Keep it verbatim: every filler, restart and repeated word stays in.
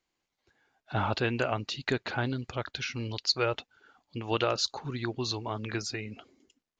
Er hatte in der Antike keinen praktischen Nutzwert und wurde als Kuriosum angesehen.